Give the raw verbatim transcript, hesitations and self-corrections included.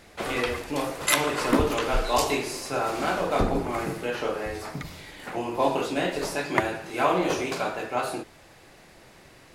Notiks jau otro gadu Baltijas mērogā kopumā ir trešo reizi. Un konkursa mērķis sekmēt jauniešu I K T prasmi